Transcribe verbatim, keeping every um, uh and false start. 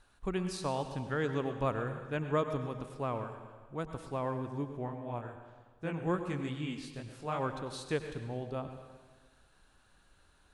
Put in salt and very little butter, then rub them with the flour. Wet the flour with lukewarm water. Then work in the yeast and flour till stiff to mold up.